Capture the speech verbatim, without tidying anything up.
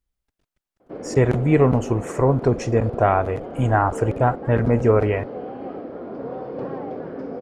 Servirono sul fronte occidentale, in Africa, nel Medio Oriente.